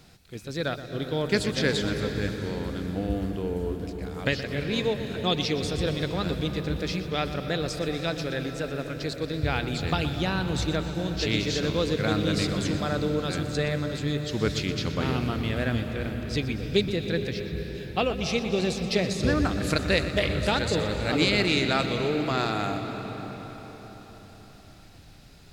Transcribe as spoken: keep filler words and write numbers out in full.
Questa sera lo ricordo. Che è successo nel frattempo nel mondo del calcio? Aspetta che arrivo. No, dicevo, stasera mi raccomando, venti e trentacinque, altra bella storia di calcio realizzata da Francesco Tengali. Sì. Baiano si racconta, Ciccio, dice delle cose bellissime su Maradona, eh. su Zeman, sui... Super Ciccio Baiano. Mamma mia, veramente, veramente. Seguite, venti e trentacinque. Allora, dicevi cosa è successo? No, no, nel frattempo. Beh, intanto Ranieri, allora... Lato Roma.